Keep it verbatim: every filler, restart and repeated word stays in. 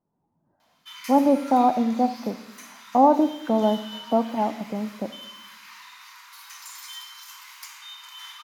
When they saw injustice, all these scholars spoke out against it.